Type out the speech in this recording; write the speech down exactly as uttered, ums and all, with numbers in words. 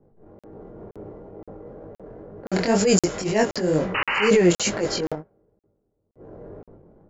Когда выйдет девятую серию Чикатило?